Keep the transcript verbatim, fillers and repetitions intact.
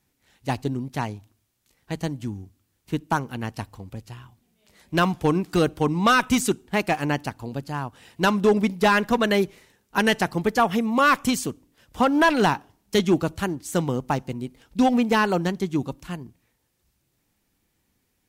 อยากจะหนุนใจให้ท่านอยู่ที่ตั้งอาณาจักรของพระเจ้านำผลเกิดผลมากที่สุดให้กับอาณาจักรของพระเจ้านำดวงวิญญาณเข้ามาในอาณาจักรของพระเจ้าให้มากที่สุดเพราะนั่นแหละจะอยู่กับท่านเสมอไปเป็นนิจดวงวิญญาณเหล่านั้นจะอยู่กับท่าน